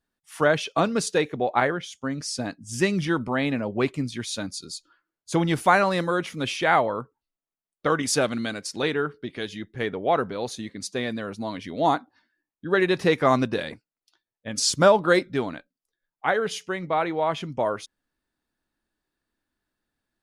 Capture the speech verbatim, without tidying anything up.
fresh, unmistakable Irish Spring scent zings your brain and awakens your senses. So when you finally emerge from the shower thirty-seven minutes later, because you pay the water bill so you can stay in there as long as you want, you're ready to take on the day and smell great doing it. Irish Spring Body Wash and Bar